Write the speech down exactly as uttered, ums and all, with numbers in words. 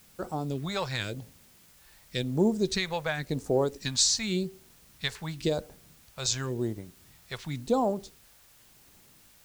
on the wheel head and move the table back and forth and see if we get a zero reading. If we don't,